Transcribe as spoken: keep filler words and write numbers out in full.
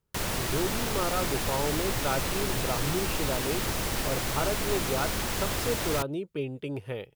जोगीमारा गुफाओं में प्राचीन ब्राह्मी शिलालेख और भारत में ज्ञात सबसे पुरानी पेंटिंग हैं।